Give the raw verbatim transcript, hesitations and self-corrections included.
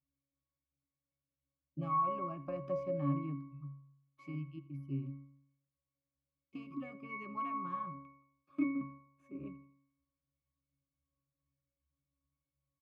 No, lugar para estacionar, yo creo. Sí, sí. Sí, creo que demora más. Sí.